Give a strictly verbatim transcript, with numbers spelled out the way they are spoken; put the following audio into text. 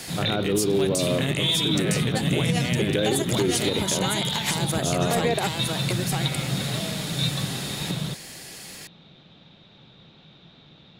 I had a little, uh, Annie Day. It's White Annie Day. That's a question. I have a, I have a, if it's like,